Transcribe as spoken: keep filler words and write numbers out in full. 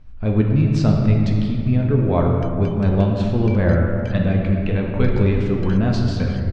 I would need something to keep me underwater with my lungs full of air, and I could get out quickly if it were necessary.